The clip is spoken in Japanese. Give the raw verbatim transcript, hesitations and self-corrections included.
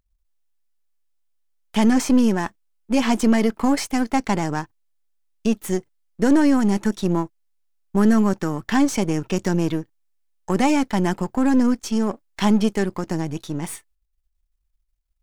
楽しみはで始まるこうした歌からはいつどのような時も物事を感謝で受け止める穏やかな心の内を感じ取ることができます。